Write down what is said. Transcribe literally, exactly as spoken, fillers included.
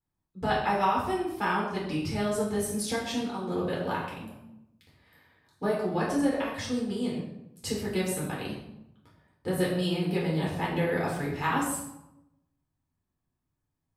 but I've often found the details of this instruction a little bit lacking. Like, what does it actually mean to forgive somebody? Does it mean giving an offender a free pass?